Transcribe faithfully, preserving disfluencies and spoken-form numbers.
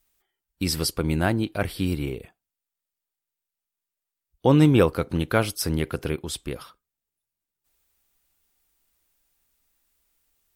Из воспоминаний архиерея. Он имел, как мне кажется, некоторый успех.